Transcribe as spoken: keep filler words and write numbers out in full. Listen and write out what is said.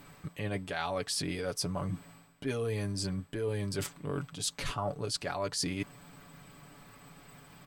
in a galaxy that's among billions and billions of, or just countless galaxies.